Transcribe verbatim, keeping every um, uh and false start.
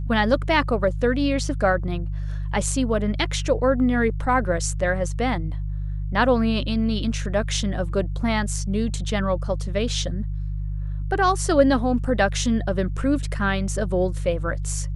When I look back over thirty years of gardening, I see what an extraordinary progress there has been, not only in the introduction of good plants new to general cultivation, but also in the home production of improved kinds of old favorites.